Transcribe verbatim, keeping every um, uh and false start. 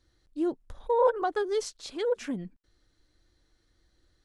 You poor motherless children!